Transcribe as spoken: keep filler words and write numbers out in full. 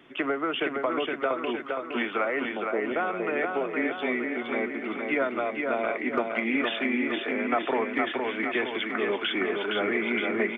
Και βεβαίως η αντιπαλότητα του, του Ισραήλ στο Ιράν εμποδίζει την Τουρκία να, να υλοποιήσει, να προωθήσει τις δικές της φιλοδοξίες. Δηλαδή